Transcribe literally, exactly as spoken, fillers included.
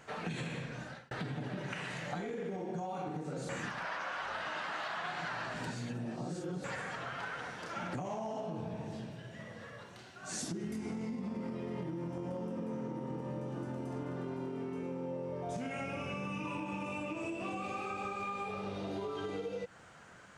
I'm going to go God because I God, sweet